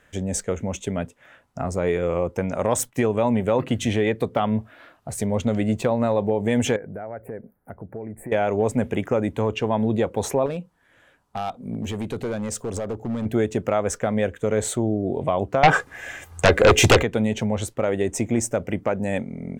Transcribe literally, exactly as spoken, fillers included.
že dneska už môžete mať naozaj ten rozptyl veľmi veľký, čiže je to tam asi možno viditeľné, lebo viem, že dávate ako polícia rôzne príklady toho, čo vám ľudia poslali a že vy to teda neskôr zadokumentujete práve z kamier, ktoré sú v autách. Tak či takéto niečo môže spraviť aj cyklista, prípadne